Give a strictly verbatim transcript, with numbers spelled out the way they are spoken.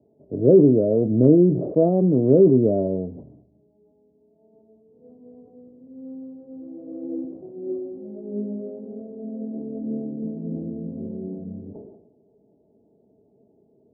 Radio made from radio.